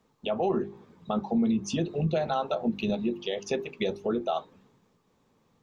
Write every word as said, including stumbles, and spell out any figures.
Jawohl, man kommuniziert untereinander und generiert gleichzeitig wertvolle Daten.